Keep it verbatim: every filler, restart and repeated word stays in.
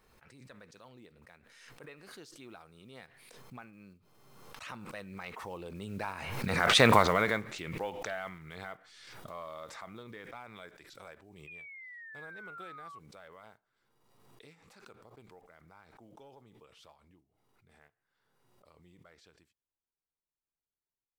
ที่จำเป็นจะต้องเรียนเหมือนกันประเด็นก็คือสกิลเหล่านี้เนี่ยมันทำเป็น micro learning ได้นะครับเช่นความสามารถในการเขียนโปรแกรมนะครับเอ่อทำเรื่อง data analytics อะไรพวกนี้เนี่ยดังนั้นเนี่ยมันก็เลยน่าสนใจว่าเอ๊ะถ้าเกิดว่าเป็นโปรแกรมได้ Google ก็มีเปิดสอนอยู่นะฮะเอ่อมีใบ certificate